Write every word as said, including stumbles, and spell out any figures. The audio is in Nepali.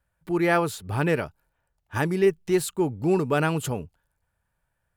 पुऱ्याओस् भनेर हामीले त्यसको गुण बनाउँछौँ।